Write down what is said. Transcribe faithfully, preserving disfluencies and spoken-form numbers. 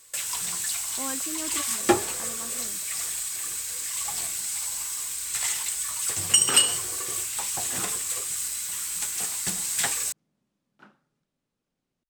O él tiene otro juego, además de él.